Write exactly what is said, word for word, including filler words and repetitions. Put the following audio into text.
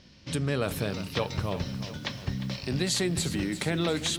demille f m dot com. In this interview, Ken Loach